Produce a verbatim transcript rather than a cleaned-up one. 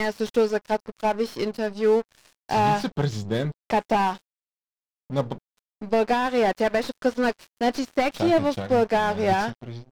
Я също за кратко правих интервю. Вице-президент? Ката. На България. Тя беше казана. Значи всеки е в България.